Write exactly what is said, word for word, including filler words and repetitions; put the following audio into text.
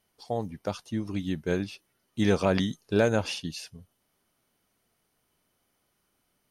Au du Parti ouvrier belge, il rallie l'anarchisme.